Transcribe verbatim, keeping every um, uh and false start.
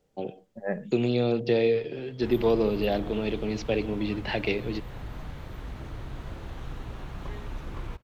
আর হ্যাঁ। তুমিও যে যদি বলো যে আর কোনো এরকম ইন্সপায়ারিং মুভি যদি থাকে, ওই যে